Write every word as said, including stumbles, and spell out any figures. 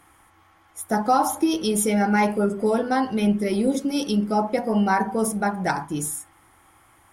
Stokowski insieme a Michael Coleman mentre Youshn'i in coppia con Marcos Baghdatis.